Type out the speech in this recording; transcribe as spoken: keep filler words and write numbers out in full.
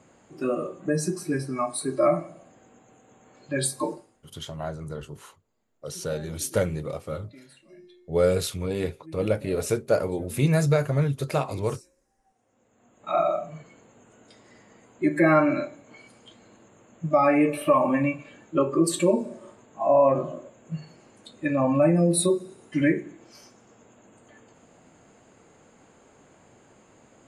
the basics lesson of sitar. Let's go. شفت عشان عايز انزل اشوف بس اللي مستني بقى فاهم واسمه ايه كنت اقول لك ايه بس انت وفي ناس بقى كمان اللي بتطلع ادوار Uh, you can buy it from any local store or in online also today.